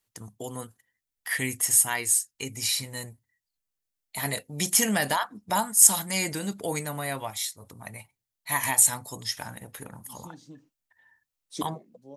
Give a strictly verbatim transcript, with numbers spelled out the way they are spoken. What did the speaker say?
Onun criticize edişinin, yani bitirmeden ben sahneye dönüp oynamaya başladım hani. He he sen konuş ben yapıyorum falan. Ama Çünkü bu